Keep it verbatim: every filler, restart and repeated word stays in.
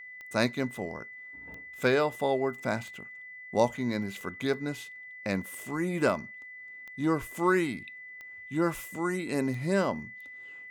Thank Him for it. Fail forward faster, walking in His forgiveness and freedom. You're free. You're free in Him.